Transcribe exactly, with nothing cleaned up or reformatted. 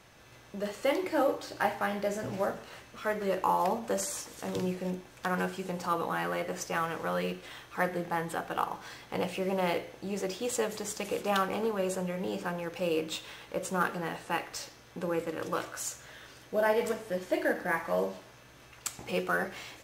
The thin coat I find doesn't warp hardly at all. This, I mean, you can, I don't know if you can tell, but when I lay this down, it really hardly bends up at all. And if you're going to use adhesive to stick it down anyways underneath on your page, it's not going to affect the way that it looks. What I did with the thicker crackle paper